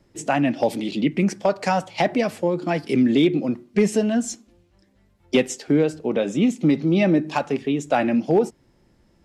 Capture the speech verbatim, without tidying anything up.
Deinen hoffentlich Lieblingspodcast Happy Erfolgreich im Leben und Business jetzt hörst oder siehst, mit mir, mit Patrick Ries, deinem Host.